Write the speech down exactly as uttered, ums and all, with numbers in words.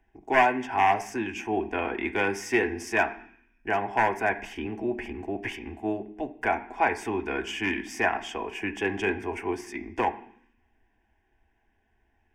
观察四处的一个现象，然后再评估评估评估，不敢快速的去下手，去真正做出行动。